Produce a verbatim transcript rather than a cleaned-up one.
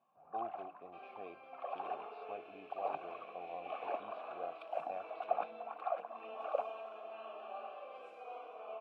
oval in shape, being slightly wider along the east-west axis.